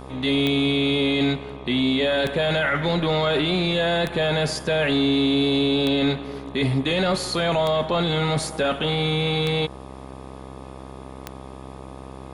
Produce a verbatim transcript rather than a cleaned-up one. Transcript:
الدين إياك نعبد وإياك نستعين اهدنا الصراط المستقيم